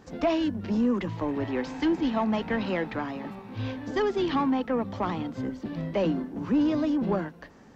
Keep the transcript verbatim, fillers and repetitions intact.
Stay beautiful with your Susie Homemaker hairdryer. Susie Homemaker appliances. They really work.